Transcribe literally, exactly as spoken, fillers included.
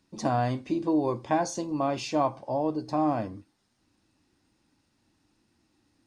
Time, people were passing my shop all the time.